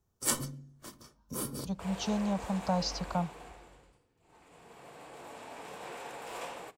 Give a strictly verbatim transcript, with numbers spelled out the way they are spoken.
приключения фантастика